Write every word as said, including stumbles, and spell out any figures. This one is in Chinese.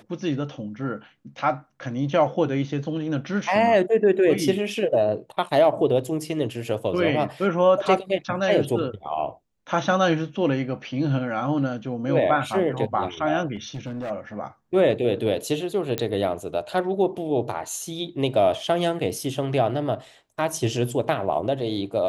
复自己的统治，他肯定就要获得一些宗亲的支持嘛。哎，对对对，其实是的，他还要获得宗亲的支持，否则的话，对，所以说他相当于是他相当于是做了一个平衡，然后呢就没有办法，最后把商鞅给牺牲掉了，是吧？对对对，其实就是这个样子的。他如果不把西那个商鞅给牺牲掉，那么他其实做大王的这一个